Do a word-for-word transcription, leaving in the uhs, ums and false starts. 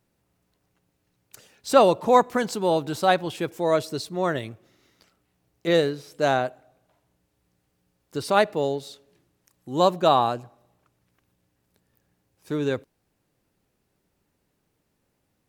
So a core principle of discipleship for us this morning is that disciples love God through their